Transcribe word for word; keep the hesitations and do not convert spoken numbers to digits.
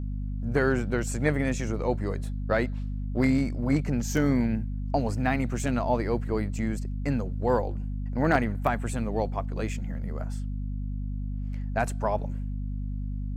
there's there's significant issues with opioids, right? We we consume almost ninety percent of all the opioids used in the world, and we're not even five percent of the world population here in the U S. That's a problem.